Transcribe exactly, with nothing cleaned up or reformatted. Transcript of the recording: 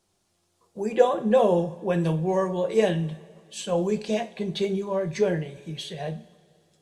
"We don't know when the war will end, so we can't continue our journey," he said.